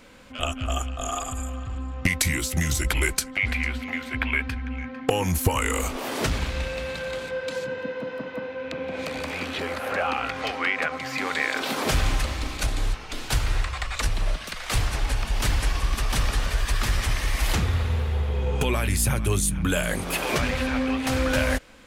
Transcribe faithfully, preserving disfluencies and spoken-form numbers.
B T S Music Lit. B T S Music Lit. On fire. D J Fran, Overa Misiones. Polarizados Blank. Polarizados Blank.